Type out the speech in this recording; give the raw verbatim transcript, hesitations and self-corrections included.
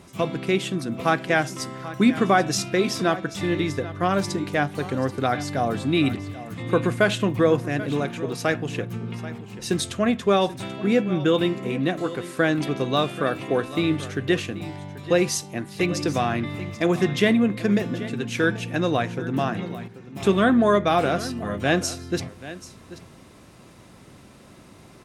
publications, and podcasts, we provide the space and opportunities that Protestant, Catholic, and Orthodox scholars need for professional growth and intellectual discipleship. Since twenty twelve, we have been building a network of friends with a love for our core themes, tradition, place, and things divine, and with a genuine commitment to the church and the life of the mind. To learn more about us, our events, this